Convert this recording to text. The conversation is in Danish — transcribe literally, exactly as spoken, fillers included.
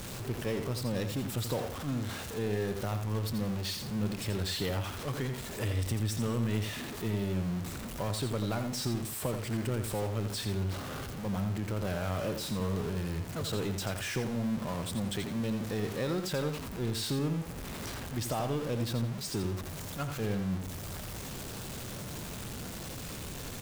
begreber, som jeg ikke helt forstår. Mm. Øh, der er både sådan noget med noget, de kalder share. Okay. Øh, det er vist noget med øh, også, hvor lang tid folk lytter i forhold til, hvor mange lytter der er, og alt sådan noget. Øh, okay. Og så interaktion og sådan nogle ting. Men øh, alle tal øh, siden vi startede er ligesom steget. Ja. Øh,